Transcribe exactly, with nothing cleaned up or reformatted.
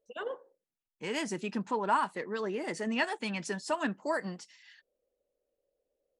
So? It is. If you can pull it off, it really is. And the other thing, it's so important